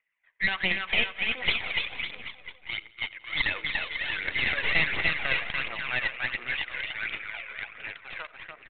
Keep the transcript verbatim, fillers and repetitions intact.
L'oreille est sourde. Et du coup, il a effacé le son normal et mathématique.